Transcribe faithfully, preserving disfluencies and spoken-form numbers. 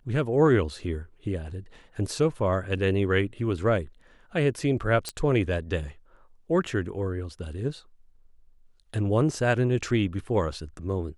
We have orioles here," he added, and so far, at any rate, he was right. I had seen perhaps twenty that day. Orchard orioles, that is. And one sat in a tree before us at the moment.